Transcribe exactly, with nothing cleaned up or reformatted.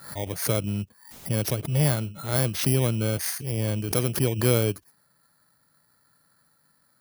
all of a sudden, and it's like, man, I am feeling this, and it doesn't feel good.